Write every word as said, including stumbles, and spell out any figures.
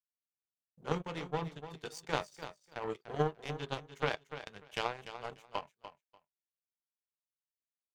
Nobody wanted to discuss how we all ended up trapped in a giant lunchbox.